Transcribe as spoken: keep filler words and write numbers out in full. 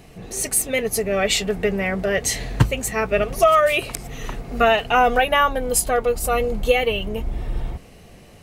six minutes ago I should have been there, but things happen. I'm sorry. But um, right now I'm in the Starbucks. I'm getting